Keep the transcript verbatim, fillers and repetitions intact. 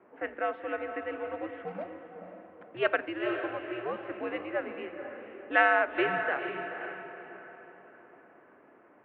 centrado solamente en el bono consumo, y a partir de ahí, como os digo, se pueden ir a vivir. La venta